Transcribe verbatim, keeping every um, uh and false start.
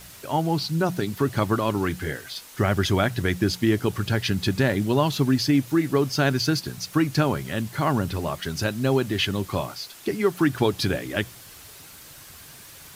Almost nothing for covered auto repairs. Drivers who activate this vehicle protection today will also receive free roadside assistance, free towing, and car rental options at no additional cost. Get your free quote today at